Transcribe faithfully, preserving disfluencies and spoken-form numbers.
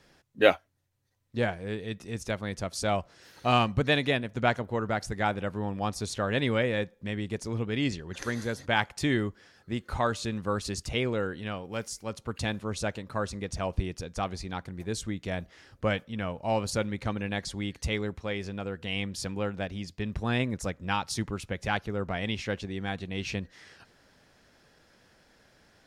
Yeah. Yeah, it, it's definitely a tough sell. Um, but then again, if the backup quarterback's the guy that everyone wants to start anyway, it, maybe it gets a little bit easier, which brings us back to the Carson versus Taylor. You know, let's let's pretend for a second Carson gets healthy. It's it's obviously not going to be this weekend, but, you know, all of a sudden we come into next week, Taylor plays another game similar that he's been playing. It's like not super spectacular by any stretch of the imagination.